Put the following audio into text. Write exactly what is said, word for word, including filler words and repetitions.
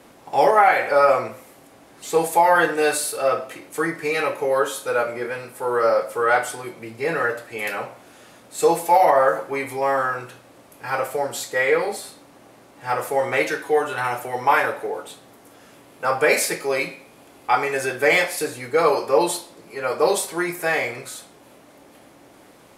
Alright, um, so far in this uh, free piano course that I'm giving for, uh, for absolute beginner at the piano, so far we've learned how to form scales, how to form major chords, and how to form minor chords. Now basically, I mean, as advanced as you go, those, you know, those three things